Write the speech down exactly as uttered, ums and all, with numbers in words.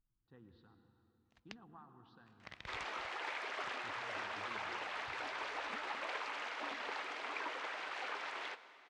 Tell you something. You know why we're saved?